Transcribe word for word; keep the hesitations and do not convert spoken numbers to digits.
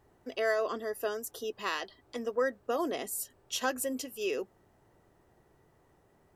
An arrow on her phone's keypad, and the word bonus chugs into view.